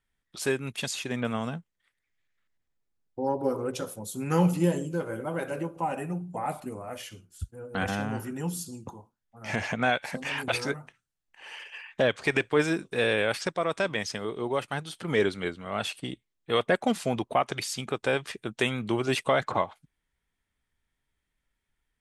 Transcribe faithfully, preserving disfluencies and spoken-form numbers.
Você não tinha assistido ainda não, né? Boa, boa noite, Afonso. Não vi ainda, velho. Na verdade, eu parei no quatro, eu acho. Eu acho que eu não vi Ah, nem o cinco. Ah, na- se eu não me acho que engano. é, porque depois, é, acho que você parou até bem, assim, eu, eu gosto mais dos primeiros mesmo, eu acho que, eu até confundo quatro e cinco, eu até eu tenho dúvidas de qual é qual.